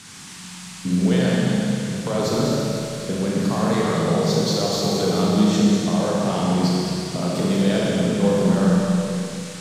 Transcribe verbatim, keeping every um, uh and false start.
When the President and Win Carney are both successful in unleashing our economies, uh, can you imagine North America?